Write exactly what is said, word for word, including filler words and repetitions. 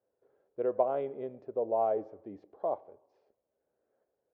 that are buying into the lies of these prophets.